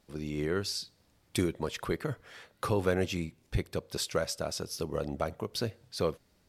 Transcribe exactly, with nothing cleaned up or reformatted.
over the years do it much quicker. Cove Energy picked up distressed assets that were in bankruptcy. So